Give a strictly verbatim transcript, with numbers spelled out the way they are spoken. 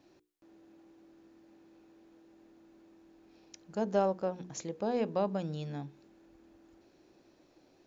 гадалка слепая баба нина